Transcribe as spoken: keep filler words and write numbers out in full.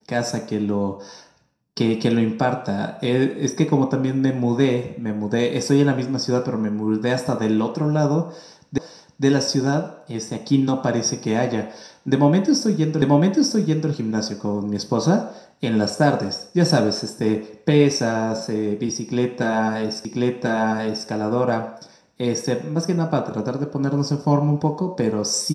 casa que lo, que, que lo imparta. Eh, es que como también me mudé, me mudé, estoy en la misma ciudad, pero me mudé hasta del otro lado de la ciudad, este, aquí no parece que haya. De momento estoy yendo, de momento estoy yendo al gimnasio con mi esposa en las tardes. Ya sabes, este, pesas, eh, bicicleta, bicicleta, escaladora. Este, más que nada para tratar de ponernos en forma un poco, pero sí